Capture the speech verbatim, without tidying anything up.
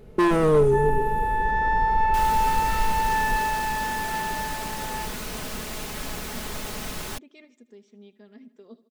できる人と一緒に行かないと。